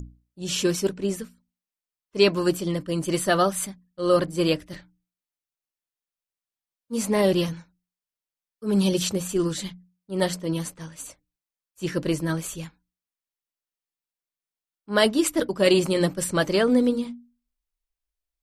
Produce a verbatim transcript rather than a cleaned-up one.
Еще сюрпризов?» — требовательно поинтересовался лорд-директор. «Не знаю, Риан. У меня лично сил уже ни на что не осталось», — тихо призналась я. Магистр укоризненно посмотрел на меня